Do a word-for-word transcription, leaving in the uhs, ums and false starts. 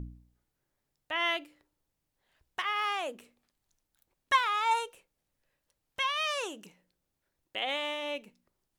Bag. Bag. Bag. Bag. Bag.